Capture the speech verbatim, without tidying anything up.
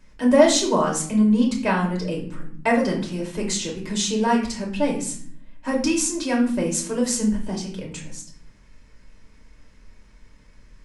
And there she was, in a neat gown and apron, evidently a fixture because she liked her place, her decent young face full of sympathetic interest.